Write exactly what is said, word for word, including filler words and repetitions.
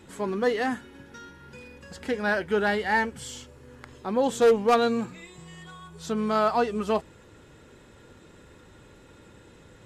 from the meter. It's kicking out a good eight amps. I'm also running some uh, items off